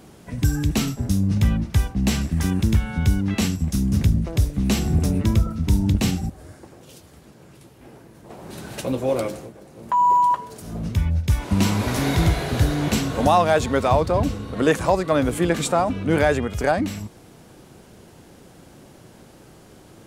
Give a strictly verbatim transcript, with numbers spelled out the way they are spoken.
Van de voorhouden. Normaal reis ik met de auto. Wellicht had ik dan in de file gestaan. Nu reis ik met de trein.